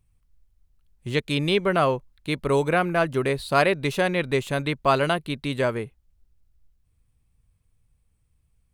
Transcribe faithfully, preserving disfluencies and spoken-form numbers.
ਯਕੀਨੀ ਬਣਾਓ ਕਿ ਪ੍ਰੋਗਰਾਮ ਨਾਲ ਜੁੜੇ ਸਾਰੇ ਦਿਸ਼ਾ ਨਿਰਦੇਸ਼ਾਂ ਦੀ ਪਾਲਣਾ ਕੀਤੀ ਜਾਵੇ।